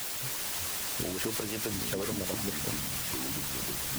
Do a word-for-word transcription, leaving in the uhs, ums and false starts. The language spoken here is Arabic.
وشوف الجبل شاورما مطبخ.